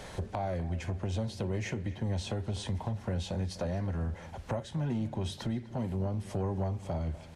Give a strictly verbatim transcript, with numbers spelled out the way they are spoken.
Pi, which represents the ratio between a circle's circumference and its diameter, approximately equals three point one four one five.